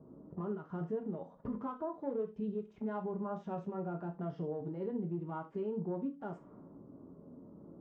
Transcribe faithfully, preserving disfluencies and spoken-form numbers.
Ման նախաձեռնող Թուրքական խորհրդի և Չմիավորման շարժման գագաթնաժողովները նվիրված էին կովիդ տասնինը